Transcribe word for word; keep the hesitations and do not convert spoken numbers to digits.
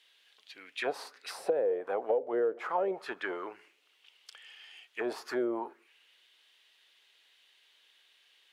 to just say that what we're trying to do is to